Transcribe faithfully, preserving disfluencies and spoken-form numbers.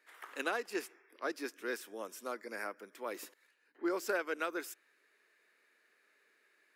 And I just, I just dressed once, not going to happen twice. We also have another